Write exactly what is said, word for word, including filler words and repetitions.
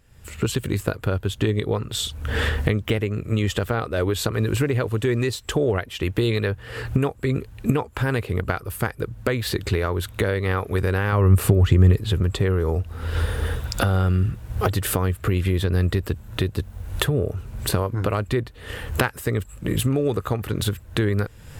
specifically for that purpose, doing it once and getting new stuff out there was something that was really helpful. Doing this tour, actually, being in a not being not panicking about the fact that basically I was going out with an hour and forty minutes of material. Um, I did five previews and then did the did the tour. So, mm. but I did that thing of it's more the confidence of doing that